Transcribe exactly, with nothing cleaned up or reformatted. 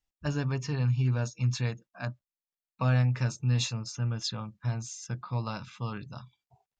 As a veteran he was interred at Barrancas National Cemetery in Pensacola, Florida.